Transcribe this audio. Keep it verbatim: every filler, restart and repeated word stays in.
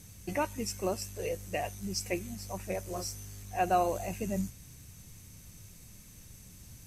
I got this close to it that the strangeness of it was at all evident.